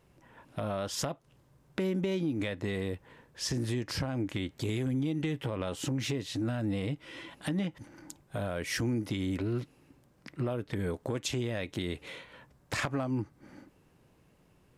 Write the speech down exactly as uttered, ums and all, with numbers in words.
삽 뱀뱀인가데 신주 트럼기 개연인데 돌아 숭셰 지나니 아니 슝디 라르트 고치야기 탑람